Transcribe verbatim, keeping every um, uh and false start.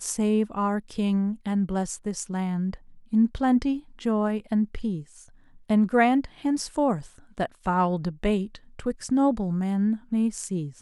save our King, and bless this land in plenty, joy, and peace, and grant henceforth that foul debate twixt noble men may cease.